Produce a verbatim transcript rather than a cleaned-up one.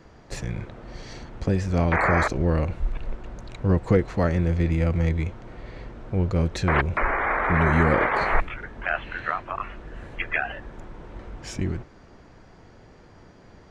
and places all across the world. Real quick before I end the video, maybe we'll go to New York. Passenger drop off. You got it. See what